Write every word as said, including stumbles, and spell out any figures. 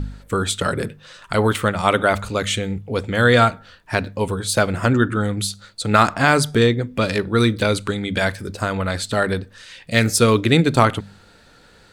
first started. I worked for an autograph collection with Marriott, had over seven hundred rooms, so not as big, but it really does bring me back to the time when I started. And so getting to talk to